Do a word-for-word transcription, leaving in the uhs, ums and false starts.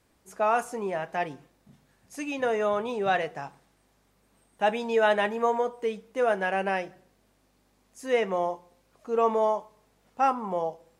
使わすにあたり、次のように言われた。旅には何も持って行ってはならない。杖も袋もパンも